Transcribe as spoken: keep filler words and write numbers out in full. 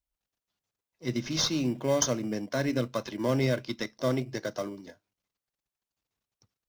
Edifici inclòs a l'Inventari del Patrimoni Arquitectònic de Catalunya.